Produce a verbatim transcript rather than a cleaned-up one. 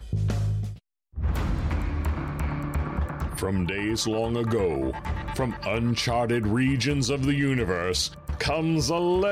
From days long ago, from uncharted regions of the universe, comes a legend.